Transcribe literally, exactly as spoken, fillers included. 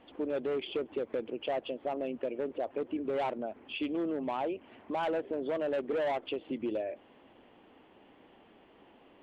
spun eu de excepție pentru ceea ce înseamnă intervenția pe timp de iarnă și nu numai, mai ales în zonele greu accesibile.